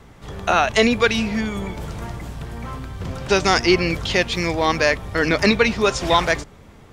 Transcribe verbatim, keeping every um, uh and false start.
Uh, anybody who does not aid in catching the Lombax, or no, anybody who lets the Lombax